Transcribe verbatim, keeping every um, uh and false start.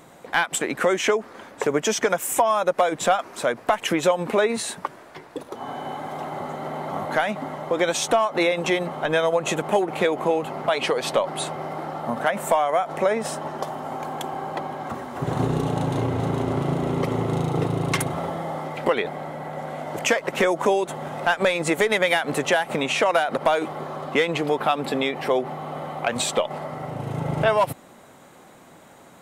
absolutely crucial. So we're just going to fire the boat up. So batteries on, please. Okay, we're going to start the engine, and then I want you to pull the keel cord, make sure it stops. Okay, fire up, please. Brilliant. We've checked the keel cord. That means if anything happened to Jack and he shot out the boat, the engine will come to neutral and stop. They're off.